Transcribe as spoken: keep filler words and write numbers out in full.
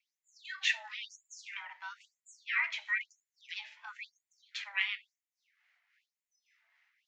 Notable, hard to find, if of terrain.